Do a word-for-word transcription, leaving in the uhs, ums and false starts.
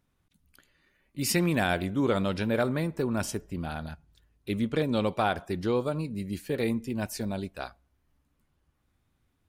I seminari durano generalmente una settimana e vi prendono parte giovani di differenti nazionalità.